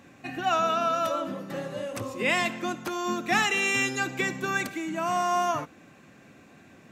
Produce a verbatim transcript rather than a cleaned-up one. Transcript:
Si es con tu cariño que estoy que yo